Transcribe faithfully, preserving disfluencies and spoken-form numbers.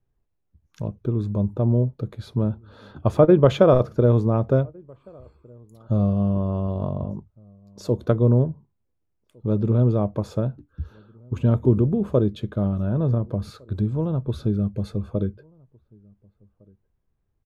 Lapillus bantamu, taky jsme. A Farid Basharat, kterého znáte uh, z Oktagonu ve druhém zápase. Už nějakou dobu Farid čeká, ne, na zápas. Kdy, vole, naposledy zápasil Farid?